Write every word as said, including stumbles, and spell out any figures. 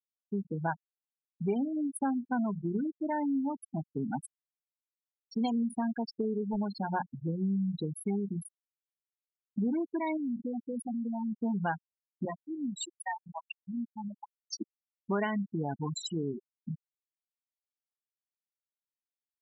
ついては、全員参加のグループラインを使っています。ちなみに参加している保護者は全員女性です。グループラインに形成される案件は、役員主催の協力の形、ボランティア募集、